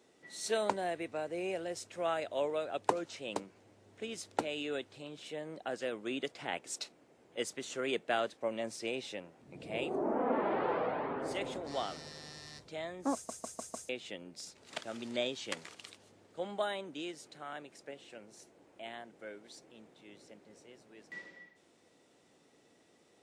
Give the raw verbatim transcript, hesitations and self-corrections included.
So now everybody, let's try oral approaching. Please pay your attention as I read the text, especially about pronunciation, okay? Section one. Tense expressions, combination. Combine these time expressions and verbs into sentences with